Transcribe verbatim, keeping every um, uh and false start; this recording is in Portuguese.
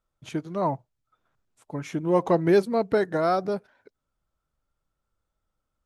Sentido não. Continua com a mesma pegada.